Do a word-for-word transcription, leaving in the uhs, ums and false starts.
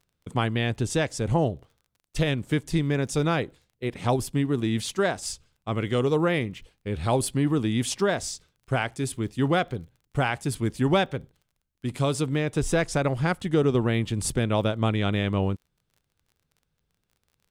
with my Mantis X at home, ten, fifteen minutes a night. It helps me relieve stress. I'm going to go to the range. It helps me relieve stress. Practice with your weapon. Practice with your weapon. Because of Mantis X, I don't have to go to the range and spend all that money on ammo.